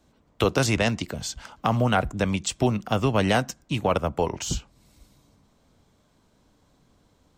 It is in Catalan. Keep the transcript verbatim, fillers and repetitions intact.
totes idèntiques, amb un arc de mig punt adovellat i guardapols.